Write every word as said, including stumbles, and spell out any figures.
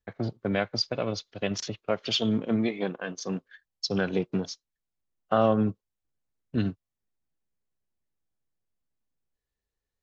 bemerkenswert, aber das brennt sich praktisch im, im Gehirn ein, so ein, so ein Erlebnis. Ähm, hm,